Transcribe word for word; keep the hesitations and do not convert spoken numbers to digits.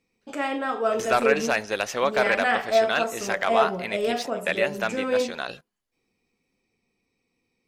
Els darrers anys de la seva carrera professional els acabà en equips italians d'àmbit nacional.